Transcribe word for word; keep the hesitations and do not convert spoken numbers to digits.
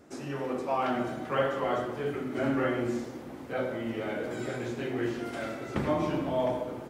See all the time to characterize the different membranes that we, uh, that we can distinguish as a function of